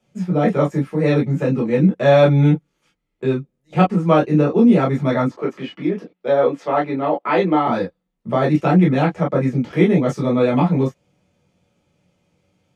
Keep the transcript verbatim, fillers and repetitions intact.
vielleicht aus den vorherigen Sendungen. Ähm, äh, ich habe das mal in der Uni, habe ich es mal ganz kurz gespielt. Äh, und zwar genau einmal, weil ich dann gemerkt habe, bei diesem Training, was du dann da ja machen musst,